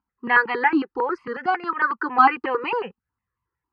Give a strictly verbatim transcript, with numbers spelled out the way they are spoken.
நாங்கெல்லாம் இப்போ சிறுதானிய உணவுக்கு மாறிட்டோமே.